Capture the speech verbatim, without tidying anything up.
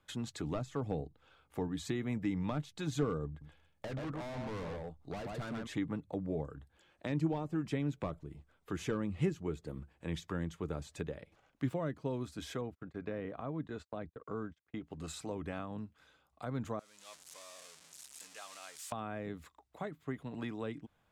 to Lester Holt for receiving the much-deserved Edward R. Murrow Lifetime Achievement Award, and to author James Buckley for sharing his wisdom and experience with us today. Before I close the show for today, I would just like to urge people to slow down. I've been driving up uh, and down I five quite frequently lately.